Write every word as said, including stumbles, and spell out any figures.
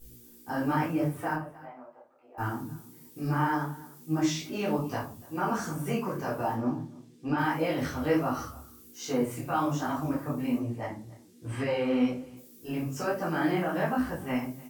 על מה יצא ממנו את הפגיעה, מה משאיר אותה, מה מחזיק אותה בנו, מה הערך, הרווח שסיפרנו שאנחנו מקבלים מזה. ולמצוא את המענה לרווח הזה